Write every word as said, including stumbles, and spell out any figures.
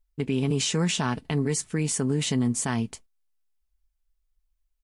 to be any sure shot and risk-free solution in sight.